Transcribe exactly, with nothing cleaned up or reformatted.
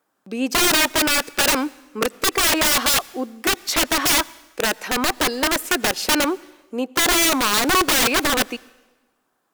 बीजारोपणात् परं मृत्तिकायाः उद्गच्छतः प्रथमपल्लवस्य दर्शनं नितराम् आनन्दाय भवति।